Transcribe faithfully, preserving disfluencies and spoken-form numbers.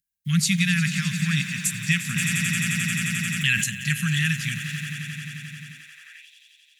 Once you get out of California, it's different. And it's a different attitude.